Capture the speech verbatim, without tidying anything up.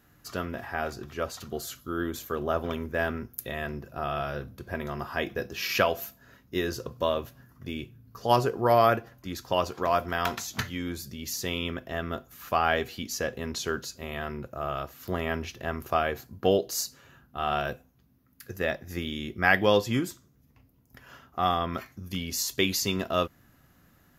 system that has adjustable screws for leveling them, and uh, depending on the height that the shelf is above the closet rod. These closet rod mounts use the same M five heat set inserts and uh, flanged M five bolts uh, that the Magwells use. Um, the spacing of